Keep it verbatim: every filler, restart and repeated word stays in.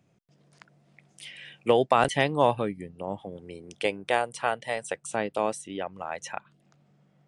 老闆請我去元朗紅棉徑間餐廳食西多士飲奶茶